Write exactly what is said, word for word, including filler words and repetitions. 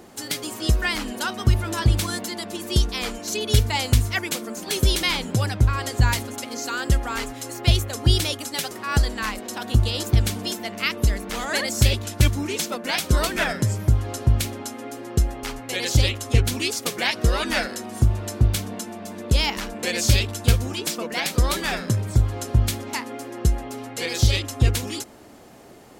To the D C friends, all the way from Hollywood to the P C N. She defends everyone from sleazy men. Won't apologize for spitting Shonda rhymes. The space that we make is never colonized. Talking games and movies and actors. Better shake your booties for black girl nerds. Better shake your booties for black girl nerds. Yeah, better shake your booties for black girl nerds. Ha. Better shake your booty.